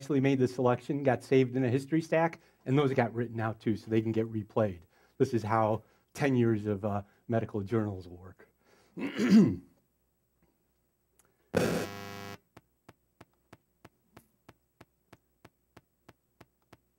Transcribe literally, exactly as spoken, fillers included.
actually made the selection got saved in a history stack, and those got written out too, so they can get replayed. This is how ten years of uh, medical journals work.